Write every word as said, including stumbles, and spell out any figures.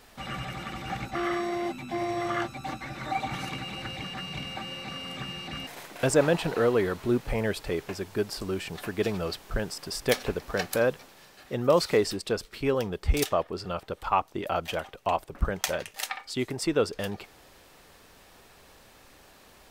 As I mentioned earlier, blue painter's tape is a good solution for getting those prints to stick to the print bed. In most cases, just peeling the tape up was enough to pop the object off the print bed. So you can see those end